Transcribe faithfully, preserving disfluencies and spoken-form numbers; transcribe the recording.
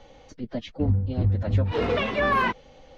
С пятачком и пятачок.